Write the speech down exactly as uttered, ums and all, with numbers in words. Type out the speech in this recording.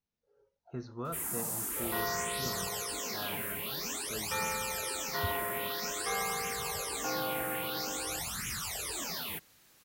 His work there included film and radio.